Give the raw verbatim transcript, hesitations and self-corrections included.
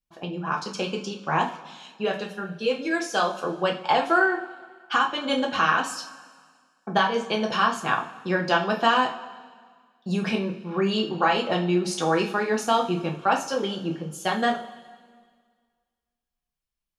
and you have to take a deep breath. You have to forgive yourself for whatever happened in the past. That is in the past now. You're done with that. You can rewrite a new story for yourself. You can press delete. You can send that